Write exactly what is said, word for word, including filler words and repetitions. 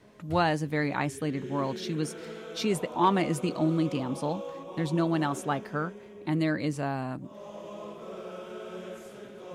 was a very isolated world. She was, she is the, Amma is the only damsel. There's no one else like her. And there is a